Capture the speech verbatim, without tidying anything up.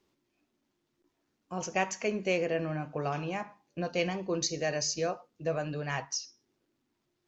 Els gats que integren una colònia no tenen consideració d'abandonats.